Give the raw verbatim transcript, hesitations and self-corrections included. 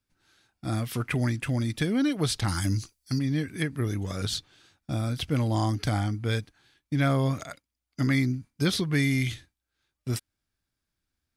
uh, for twenty twenty-two. And it was time. I mean, it, it really was. Uh, it's been a long time, but, you know, I mean, this will be the